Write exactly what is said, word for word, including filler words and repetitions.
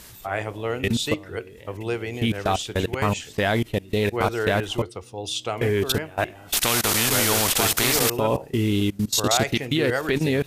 I have learned the secret of living in every situation, whether it is with a full stomach or empty, whether it's plenty or little, for I can do everything